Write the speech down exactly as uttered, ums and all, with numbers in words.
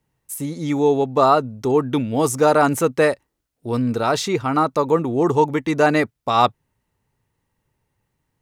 CEO. ಒಬ್ಬ ದೊಡ್ಡ್ ಮೋಸ್ಗಾರ ಅನ್ಸತ್ತೆ. ಒಂದ್ರಾಶಿ ಹಣ ತಗೊಂಡ್ ಓಡ್ಹೋಗ್ಬಿಟಿದಾನೆ ಪಾಪ್.